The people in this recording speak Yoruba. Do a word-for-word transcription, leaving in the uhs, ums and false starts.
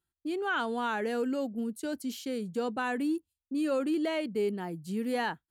nínú àwọn ààrẹ ológun tí ó ti ṣe ìjọba rí ní orílẹ̀-èdè Nàìjíríà.